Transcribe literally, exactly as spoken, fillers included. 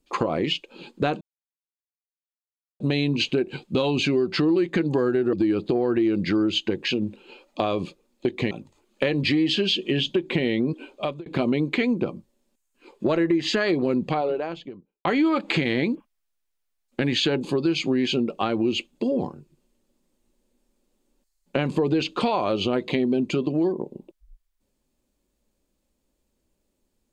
Christ. That means that those who are truly converted are the authority and jurisdiction of the king. And Jesus is the king of the coming kingdom. What did he say when Pilate asked him, "Are you a king?" And he said, "For this reason I was born. And for this cause I came into the world."